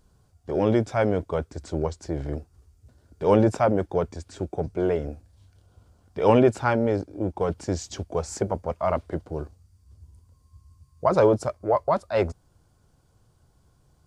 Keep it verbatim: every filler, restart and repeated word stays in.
The only time you got is to watch T V. The only time you got is to complain. The only time you got is to gossip about other people. What I would what what I